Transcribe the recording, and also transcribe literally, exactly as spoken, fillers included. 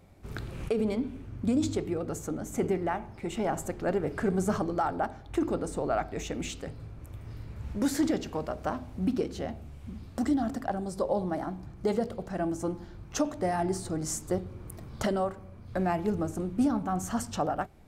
Evinin genişçe bir odasını sedirler, köşe yastıkları ve kırmızı halılarla Türk odası olarak döşemişti. Bu sıcacık odada bir gece bugün artık aramızda olmayan devlet operamızın çok değerli solisti tenor Ömer Yılmaz'ın bir yandan saz çalarak